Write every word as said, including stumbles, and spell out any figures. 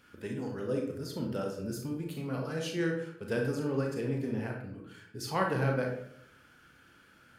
but they don't relate. But this one does. And this movie came out last year, but that doesn't relate to anything that happened. It's hard to have that